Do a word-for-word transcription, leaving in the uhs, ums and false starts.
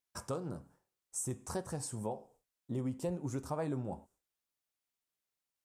cartonne, c'est très très souvent les week-ends où je travaille le moins.